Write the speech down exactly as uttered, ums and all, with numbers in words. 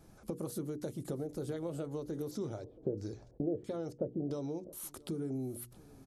Po prostu był taki komentarz, jak można było tego słuchać wtedy. Mieszkałem w takim domu, w którym